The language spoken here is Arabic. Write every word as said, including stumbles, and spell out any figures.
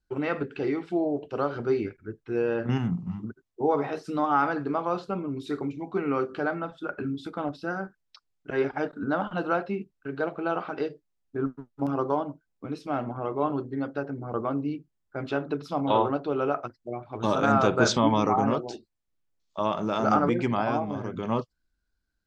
الاغنيه بتكيفه بطريقه غبيه بت... امم. هو بيحس ان هو عامل دماغه اصلا من الموسيقى، مش ممكن لو الكلام نفسه، لا الموسيقى نفسها ريحت. انما احنا دلوقتي الرجاله كلها رايحه لايه؟ للمهرجان، ونسمع المهرجان والدنيا بتاعت المهرجان دي. فمش عارف انت بتسمع اه. مهرجانات ولا لا الصراحه، بس اه انت انا بقى بتسمع بيجي معايا مهرجانات؟ برضه. اه لا، انا لا انا بيجي بس معايا اه يعني. المهرجانات.